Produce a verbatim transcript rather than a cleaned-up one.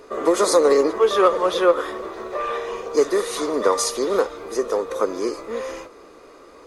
Bonjour Sandrine. Bonjour, bonjour. Il y a deux films dans ce film. Vous êtes dans le premier.